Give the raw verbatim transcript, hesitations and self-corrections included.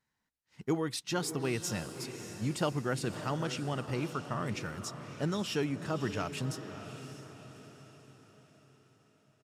It works just the way it sounds. You tell Progressive how much you want to pay for car insurance, and they'll show you coverage options